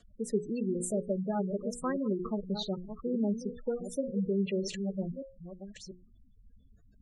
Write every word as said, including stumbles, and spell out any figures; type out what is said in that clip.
This was easier said than done, but they finally accomplished after three months of toilsome and dangerous travel.